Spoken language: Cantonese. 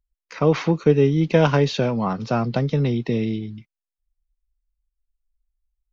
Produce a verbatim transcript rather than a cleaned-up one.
舅父佢哋依家喺上環站等緊你哋